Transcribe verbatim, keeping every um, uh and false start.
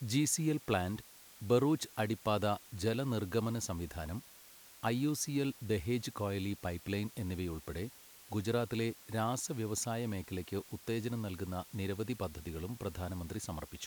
ജിസിഎൽ plant, Bharuch അടിപ്പാത ജലനിർഗമന സംവിധാനം, IOCL Dahej Koyali pipeline എന്നിവയുൾപ്പെടെ ഗുജറാത്തിലെ രാസവ്യവസായ മേഖലയ്ക്ക് ഉത്തേജനം നൽകുന്ന നിരവധി പദ്ധതികളും പ്രധാനമന്ത്രി സമർപ്പിച്ചു.